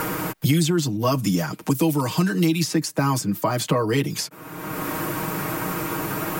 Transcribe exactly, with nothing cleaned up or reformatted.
Users love the app with over one hundred eighty-six thousand five-star ratings.